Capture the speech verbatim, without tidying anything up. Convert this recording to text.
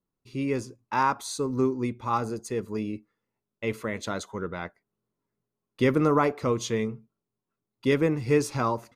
he is absolutely, positively a franchise quarterback. Given the right coaching, given his health,